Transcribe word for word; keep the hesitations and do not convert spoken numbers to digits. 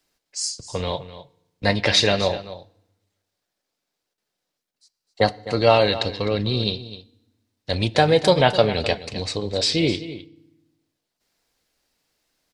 この何かしらのギャップがあるところに、見た目と中身のギャップもそうだし、